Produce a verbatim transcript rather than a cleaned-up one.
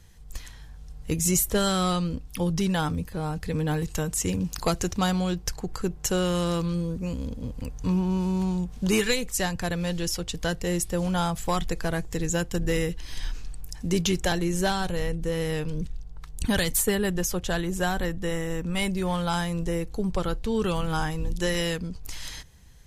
Există o dinamică a criminalității, cu atât mai mult cu cât uh, m- direcția în care merge societatea este una foarte caracterizată de digitalizare, de rețele de socializare, de mediu online, de cumpărături online, de